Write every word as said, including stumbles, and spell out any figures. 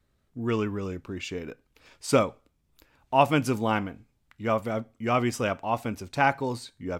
Really, really appreciate it. So, offensive linemen. You have, you obviously have offensive tackles, you have